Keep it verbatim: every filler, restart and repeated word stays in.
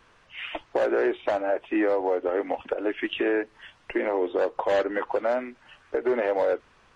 واحدهای صنعتی یا واحدهای مختلفی که توی این حوزه کار میکنن بدون حمایت